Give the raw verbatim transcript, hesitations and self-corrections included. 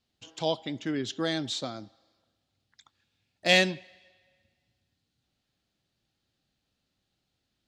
talking to his grandson. And